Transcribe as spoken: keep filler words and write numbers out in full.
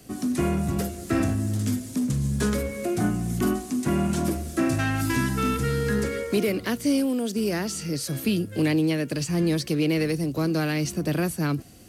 Miren, hace unos días, Sofía, una niña de tres años que viene de vez en cuando a esta terraza,